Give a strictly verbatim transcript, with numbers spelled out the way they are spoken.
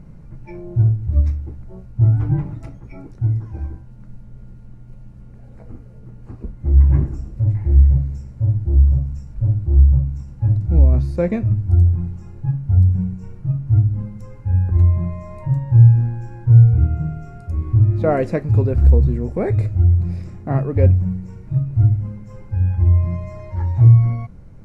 Hold on a second. Sorry, technical difficulties real quick. Alright, we're good.